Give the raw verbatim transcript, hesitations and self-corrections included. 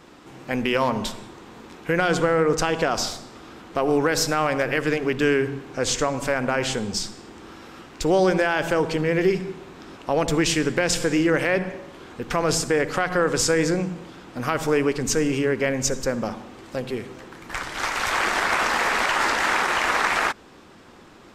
and beyond. Who knows where it'll take us, but we'll rest knowing that everything we do has strong foundations. To all in the A F L community, I want to wish you the best for the year ahead. It promises to be a cracker of a season, and hopefully we can see you here again in September. Thank you.